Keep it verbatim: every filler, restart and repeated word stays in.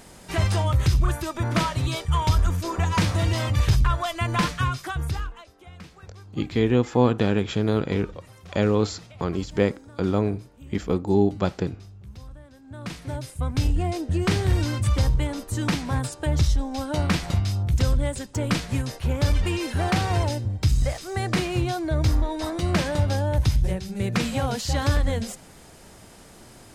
On, we'll still be partying on through the afternoon, and when the night out comes out again, it carried four directional arrows on its back, along with a go button. For me and you, step into my special world. Don't hesitate, you can be heard. Let me be your number one lover. Let me be your shining star.